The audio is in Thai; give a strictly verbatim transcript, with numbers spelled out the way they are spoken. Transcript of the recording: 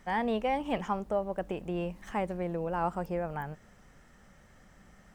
แล้วอันนี้ก็ยังเห็นทำตัวปกติดีใครจะไปรู้ล่ะว่าเขาคิดแบบนั้น